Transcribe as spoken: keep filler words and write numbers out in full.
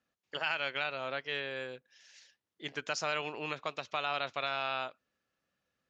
Claro, claro, habrá que intentar saber un- unas cuantas palabras para,